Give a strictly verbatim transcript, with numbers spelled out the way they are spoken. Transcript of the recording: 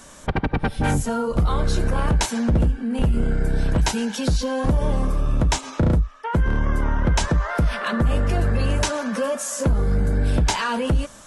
So aren't you glad to meet me? I think you should. I make a real good song out of you.